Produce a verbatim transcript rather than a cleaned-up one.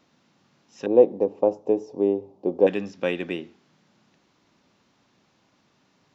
select the fastest way to Gardens by the Bay